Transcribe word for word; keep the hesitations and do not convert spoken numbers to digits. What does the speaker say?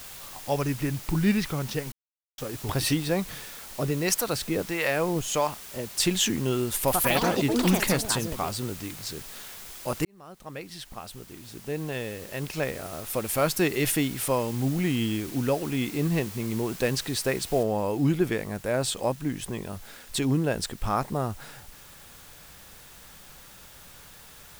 og hvor det bliver en politisk håndtering. Så i Præcis, ikke? Og det næste, der sker, det er jo så, at tilsynet forfatter et udkast til en pressemeddelelse. Og det er en meget dramatisk pressemeddelelse. Den øh, anklager for det første F E for mulig ulovlig indhentning imod danske statsborgere og udlevering af deres oplysninger til udenlandske partnere.